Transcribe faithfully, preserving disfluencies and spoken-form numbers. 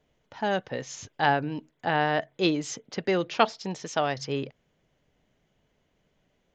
purpose um, uh, is to build trust in society